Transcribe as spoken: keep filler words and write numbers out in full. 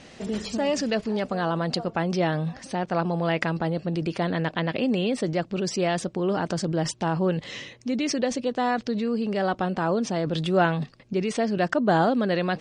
Saya sudah punya pengalaman cukup panjang. Saya telah memulai kampanye pendidikan anak-anak ini sejak berusia sepuluh atau sebelas tahun. Jadi sudah sekitar tujuh hingga delapan tahun saya berjuang. Jadi saya sudah kebal menerima